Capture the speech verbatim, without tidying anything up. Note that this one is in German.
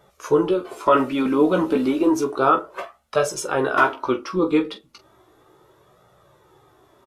Funde von Biologen belegen sogar, dass es eine Art Kultur gibt,